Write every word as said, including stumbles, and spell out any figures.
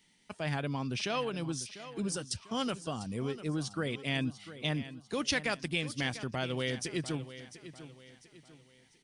I had him on the show, and it was it was a ton of fun. It was it was great, and and go check out the Games Master. By the way, it's it's a